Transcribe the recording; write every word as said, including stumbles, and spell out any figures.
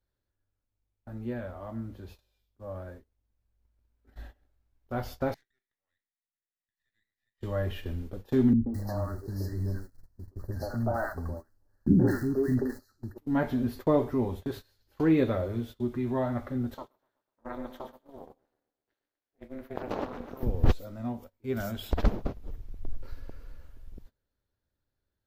And yeah, I'm just like, that's that's a situation, but too many people are doing it. Imagine there's twelve draws, just three of those would be right up in the top, around the top four. Even if we had nine draws, and then, you know,